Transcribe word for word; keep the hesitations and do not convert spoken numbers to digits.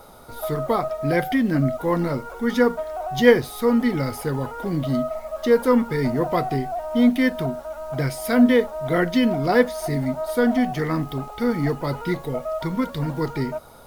Surpa Lieutenant Colonel Kujab J. Sondila Sewa Kungi Chetompe Yopate Inketu The Sunday Guardian Life Sevi Sanju Jolantu To Yopatiko Tumbu Tumbote